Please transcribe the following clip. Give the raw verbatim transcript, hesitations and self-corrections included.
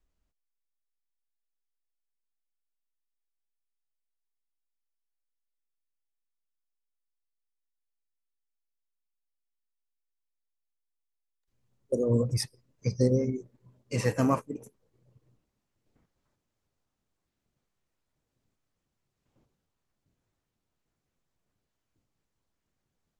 Pero ese, este- ese está más fuerte.